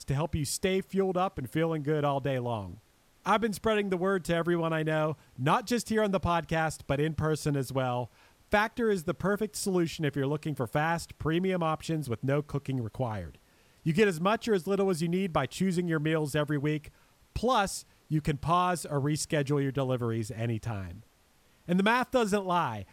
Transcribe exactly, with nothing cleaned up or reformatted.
to help you stay fueled up and feeling good all day long. I've been spreading the word to everyone I know, not just here on the podcast, but in person as well. Factor is the perfect solution if you're looking for fast, premium options with no cooking required. You get as much or as little as you need by choosing your meals every week. Plus, you can pause or reschedule your deliveries anytime. And the math doesn't lie.